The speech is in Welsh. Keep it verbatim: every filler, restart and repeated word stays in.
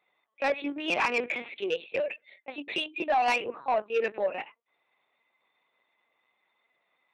Rydyn wir angen cysgu neithiwr, felly pryd sydd olau i'w chodi yn y bore.